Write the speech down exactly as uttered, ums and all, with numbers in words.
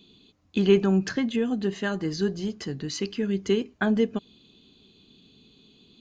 Il est donc très dur de faire des audits de sécurité indépendants.